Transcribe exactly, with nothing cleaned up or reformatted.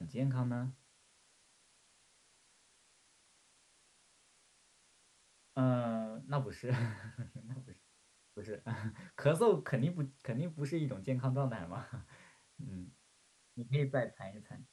很健康呢？嗯，那不是，那不是，不是，咳嗽肯定不肯定不是一种健康状态嘛。嗯，你可以再猜一猜。